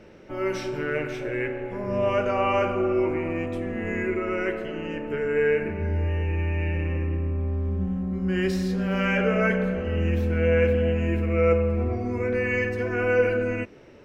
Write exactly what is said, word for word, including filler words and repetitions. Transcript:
Ne cherchez pas la nourriture qui périt, mais celle qui fait vivre pour l'éternité.